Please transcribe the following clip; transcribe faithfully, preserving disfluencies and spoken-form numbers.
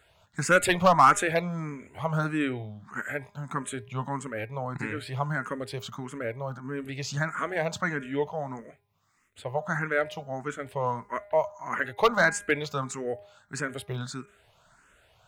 Jeg sad og tænkte på, at Marti, han, ham havde vi jo, han, han kom til Djurgården som atten-årig, det mm. kan jo sige, ham her kommer til F C K som atten-årig, men vi kan sige, han, ham her, han springer de Djurgården over. Så hvor kan han være om to år, hvis han får, og, og, og han kan kun være et spændende sted om to år, hvis han får spilletid.